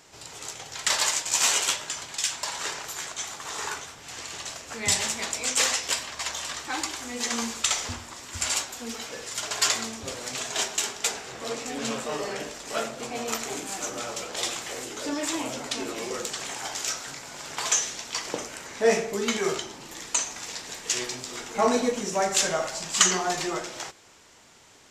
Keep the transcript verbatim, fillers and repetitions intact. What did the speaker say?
Yeah, I can't eat it. Huh? Hey, what are you doing? Help me get these lights set up since you know how to do it.